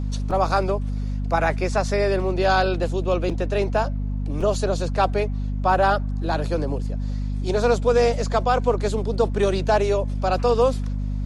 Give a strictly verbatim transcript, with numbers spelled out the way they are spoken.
trabajando para que esa sede del Mundial de Fútbol veinte treinta no se nos escape para la región de Murcia. Y no se nos puede escapar porque es un punto prioritario para todos.